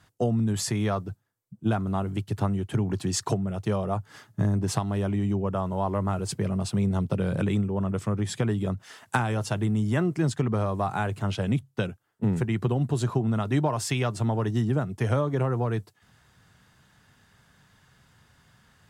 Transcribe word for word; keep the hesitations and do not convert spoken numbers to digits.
om nu Sead lämnar, vilket han ju troligtvis kommer att göra. Eh, detsamma gäller ju Jordan och alla de här spelarna som är inhämtade eller inlånade från ryska ligan, är ju att så här, det ni egentligen skulle behöva är kanske en ytter. Mm. För det är ju på de positionerna, det är ju bara Sead som har varit given. Till höger har det varit